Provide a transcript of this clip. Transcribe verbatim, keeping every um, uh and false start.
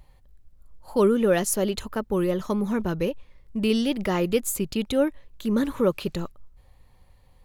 সৰু ল'ৰা ছোৱালী থকা পৰিয়ালসমূহৰ বাবে দিল্লীত গাইডেড চিটি ট্যুৰ কিমান সুৰক্ষিত?